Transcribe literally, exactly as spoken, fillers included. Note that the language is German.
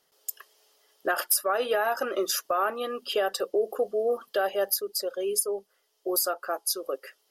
Nach zwei Jahren in Spanien kehrte Ōkubo daher zu Cerezo Osaka zurück.